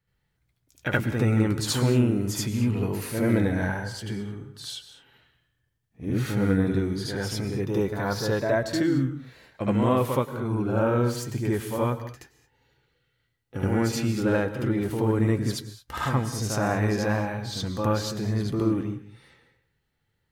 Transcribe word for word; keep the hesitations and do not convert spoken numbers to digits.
Everything in between to you little feminine ass dudes. You feminine dudes got some good dick, I've said that too. A motherfucker who loves to get fucked. And once he's let three or four niggas pounce inside his ass and bust in his booty,